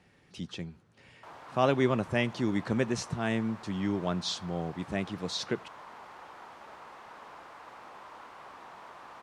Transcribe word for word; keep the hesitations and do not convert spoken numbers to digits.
teaching. Father, we want to thank you. We commit this time to you once more. We thank you for Scripture.